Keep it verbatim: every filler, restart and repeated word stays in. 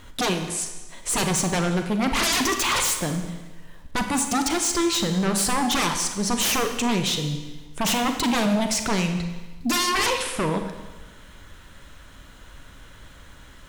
Gigs, said Isabella, looking up. How I detest them! But this detestation, though so just, was of short duration, for she looked again and exclaimed, Delightful!